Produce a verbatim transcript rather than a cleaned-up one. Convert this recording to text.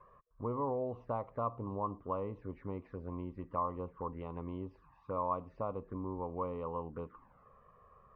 We were all stacked up in one place, which makes us an easy target for the enemies, so I decided to move away a little bit.